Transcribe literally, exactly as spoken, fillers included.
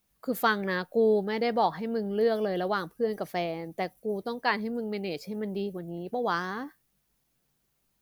คือฟังนะ กูไม่ได้บอกให้มึงเลือกเลยระหว่างเพื่อนกับแฟน แต่กูต้องการให้มึง manage ให้มันดีกว่านี้เปล่าวะ?